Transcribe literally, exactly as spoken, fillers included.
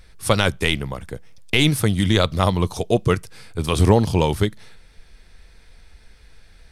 vanuit Denemarken. Eén van jullie had namelijk geopperd, het was Ron geloof ik,